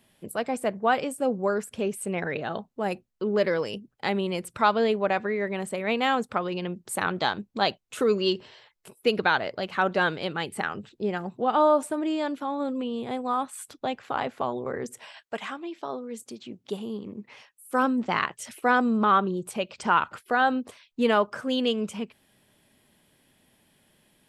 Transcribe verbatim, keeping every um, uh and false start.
like I said, what is the worst case scenario? Like literally, I mean, it's probably whatever you're going to say right now is probably going to sound dumb. Like truly think about it, like how dumb it might sound, you know, well, oh, somebody unfollowed me. I lost like five followers, but how many followers did you gain from that, from mommy TikTok, from, you know, cleaning TikTok?